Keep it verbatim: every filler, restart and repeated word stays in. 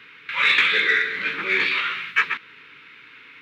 What do you recommend, please?